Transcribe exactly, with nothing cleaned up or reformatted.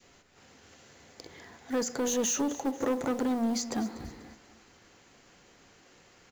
расскажи шутку про программиста